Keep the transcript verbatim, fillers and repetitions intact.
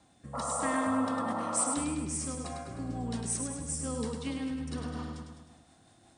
The sound of the swing so cool and sweat so gentle.